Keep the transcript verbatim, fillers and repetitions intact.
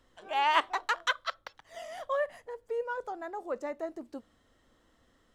แกโอ๊ยแฮปปี้มากตอนนั้นหัวใจเต้นตุบ